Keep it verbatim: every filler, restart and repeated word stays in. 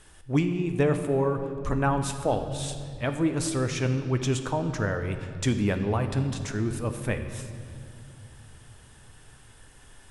We, therefore, pronounce false every assertion which is contrary to the enlightened truth of faith.